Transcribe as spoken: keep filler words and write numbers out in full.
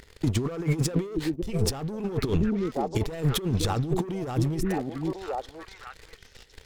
জোড়া লেগে যাবে ঠিক জাদুর মতন। এটা একজন জাদুকরি রাজমিস্ত্রি।